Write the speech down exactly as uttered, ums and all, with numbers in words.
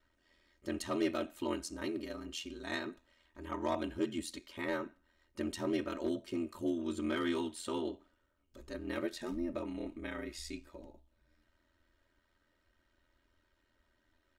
Them tell me about Florence Nightingale and she lamp, and how Robin Hood used to camp. Them tell me about old King Cole was a merry old soul, but them never tell me about Mary Seacole.